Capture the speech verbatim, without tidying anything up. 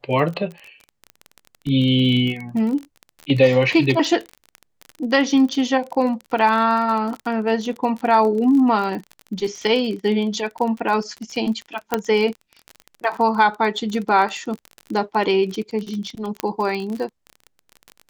porta e, hum. e daí eu acho que... que, que depois... acha da gente já comprar, ao invés de comprar uma de seis, a gente já comprar o suficiente para fazer, para forrar a parte de baixo da parede que a gente não forrou ainda?